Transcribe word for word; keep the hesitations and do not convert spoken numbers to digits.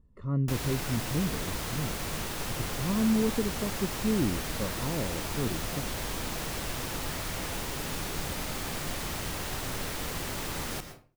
Convocation chambers, yes. It's far more to the effective queues for all thirty seconds.